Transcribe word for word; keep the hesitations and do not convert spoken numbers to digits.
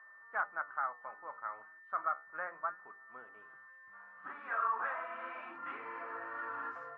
จากนักข่าวของพวกเขาสำหรับแรงวันพุธมื้อนี้